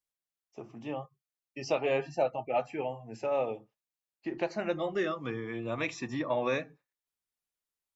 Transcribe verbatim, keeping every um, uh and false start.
Ça faut le dire, hein. Et ça réagissait à la température, hein. Mais ça, euh, personne l'a demandé, hein. Mais un mec s'est dit, en vrai,